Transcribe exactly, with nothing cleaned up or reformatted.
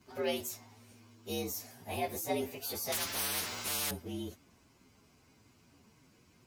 Great is I have the setting fixture set up. We